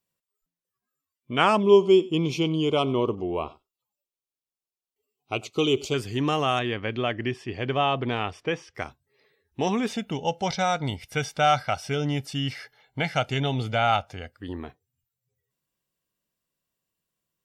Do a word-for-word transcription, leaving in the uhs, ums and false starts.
Námluvy inženýra Norbua. Ačkoliv přes Himaláje vedla kdysi hedvábná stezka, mohli si tu o pořádných cestách a silnicích nechat jenom zdát, jak víme.